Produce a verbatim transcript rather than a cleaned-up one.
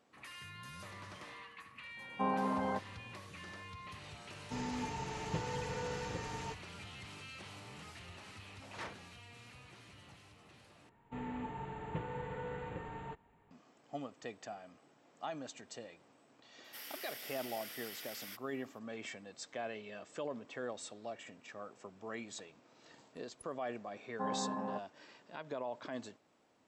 Home of Tig Time. I'm Mister Tig. I've got a catalog here that's got some great information. It's got a uh, filler material selection chart for brazing. It's provided by Harris, and uh, I've got all kinds of